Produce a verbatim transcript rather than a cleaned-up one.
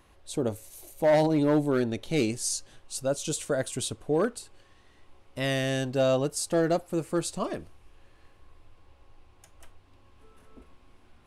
sort of falling over in the case. So that's just for extra support. And uh, let's start it up for the first time.